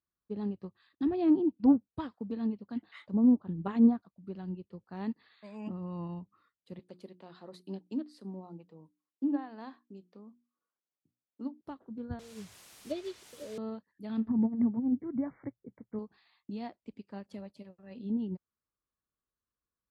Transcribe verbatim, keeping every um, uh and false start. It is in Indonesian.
Bilang gitu, "Namanya yang ini, lupa," aku bilang gitu kan, "temenmu kan banyak," aku bilang gitu kan, Mhm. eee, cerita-cerita harus ingat-ingat semua gitu. "Enggak lah," gitu. "Lupa," aku bilang. Jadi, eee, jangan hubungin-hubungin tuh dia freak itu tuh. Dia tipikal cewek-cewek ini